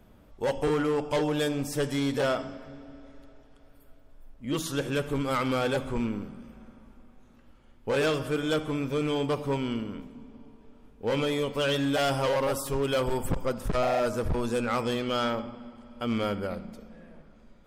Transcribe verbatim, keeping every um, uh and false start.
وقولوا قولا سديدا يصلح لكم أعمالكم ويغفر لكم ذنوبكم ومن يطع الله ورسوله فقد فاز فوزا عظيما. أما بعد،